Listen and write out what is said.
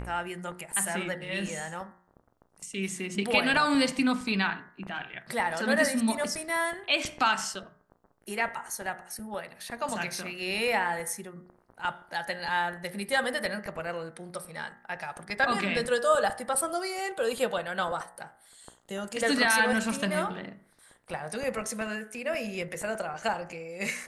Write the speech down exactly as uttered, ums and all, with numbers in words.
estaba viendo qué hacer Así de mi es. vida, ¿no? Sí, sí, sí, bueno. que no era un destino final, Italia. Claro, o sea, no era destino es, final. Es paso. Era paso, era paso. Y bueno, ya como Exacto. que llegué a decir, a, a, tener, a definitivamente tener que ponerle el punto final acá. Porque también okay. dentro de todo la estoy pasando bien, pero dije, bueno, no, basta. Tengo que ir Esto al próximo ya no es destino. Sostenible. Claro, tengo que ir al próximo destino y empezar a trabajar, que